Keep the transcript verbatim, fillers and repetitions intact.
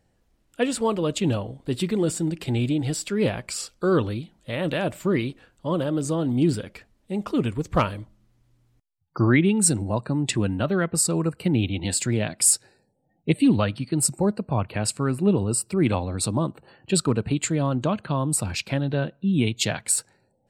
I just wanted to let you know that you can listen to Canadian History X early and ad-free on Amazon Music, included with Prime. Greetings and welcome to another episode of Canadian History X. If you like, you can support the podcast for as little as three dollars a month. Just go to patreon.com slash CanadaEHX.